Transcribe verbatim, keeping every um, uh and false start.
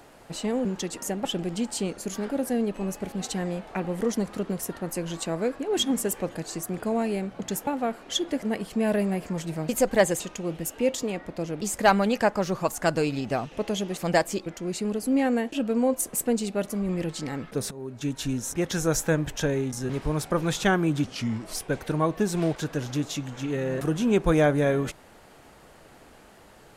się uczyć. Żeby dzieci z różnego rodzaju niepełnosprawnościami albo w różnych trudnych sytuacjach życiowych miały szansę spotkać się z Mikołajem, uczy spawach szytych na ich miarę i na ich możliwości. Wiceprezes się czuły bezpiecznie, po to, żeby... Iskra Monika Korzuchowska do Ilido. Po to, żeby fundacji czuły się rozumiane, żeby móc spędzić bardzo miłymi rodzinami. To są dzieci z pieczy zastępczej, z niepełnosprawnościami, dzieci w spektrum autyzmu, czy też dzieci, gdzie w rodzinie pojawiają się